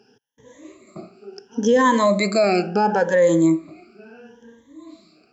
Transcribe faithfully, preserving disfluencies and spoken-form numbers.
Диана убегает, баба Гренни.